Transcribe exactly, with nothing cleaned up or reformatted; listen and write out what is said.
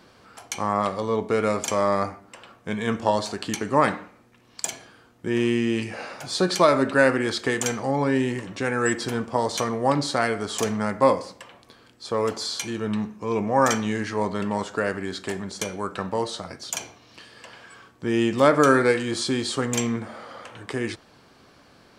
uh, a little bit of uh, an impulse to keep it going. The six lever gravity escapement only generates an impulse on one side of the swing, not both. So it's even a little more unusual than most gravity escapements that work on both sides. The lever that you see swinging occasionally